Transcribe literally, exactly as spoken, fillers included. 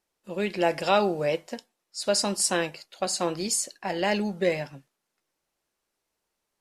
Rue de la Graouette, soixante-cinq, trois cent dix à Laloubère